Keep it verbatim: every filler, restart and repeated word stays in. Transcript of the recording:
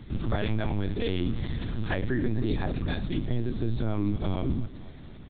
providing them with a high-frequency, high-capacity transit system, um,